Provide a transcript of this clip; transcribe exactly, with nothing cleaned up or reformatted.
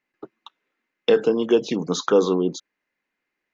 Это негативно сказывается